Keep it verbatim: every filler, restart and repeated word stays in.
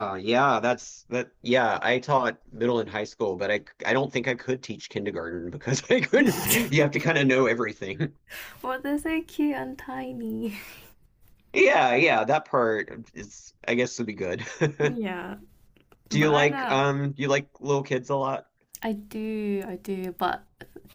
Uh, yeah, that's that. Yeah, I taught middle and high school, but I I don't think I could teach kindergarten because I couldn't. You have to kind of know everything. Well, they're so cute and tiny. Yeah, yeah, that part is, I guess, would be good. Yeah, Do but you I like know um you like little kids a lot? I do, I do, but